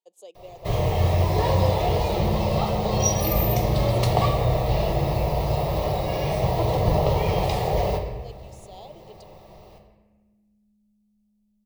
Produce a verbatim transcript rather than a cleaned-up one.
It's like they're like you said, it